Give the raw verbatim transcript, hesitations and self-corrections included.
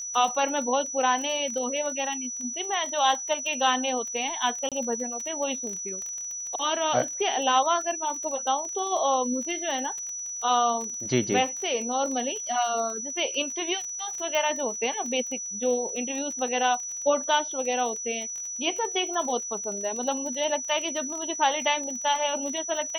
अ, पर मैं बहुत पुराने दोहे वगैरह नहीं सुनती, मैं जो आजकल के गाने होते हैं, आजकल के भजन होते हैं वही सुनती हूँ। और अ, अ, इसके अलावा अगर मैं आपको बताऊं तो अ, मुझे जो है ना अ, जी, जी। वैसे नॉर्मली जैसे इंटरव्यूज वगैरह जो होते हैं ना, बेसिक जो इंटरव्यूज वगैरह, पॉडकास्ट वगैरह होते हैं, ये सब देखना बहुत पसंद है। मतलब मुझे लगता है कि जब भी मुझे खाली टाइम मिलता है और मुझे ऐसा लगता